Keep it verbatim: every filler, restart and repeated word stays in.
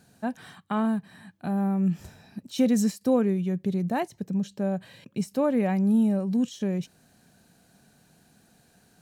да, а э, через историю ее передать, потому что истории, они лучше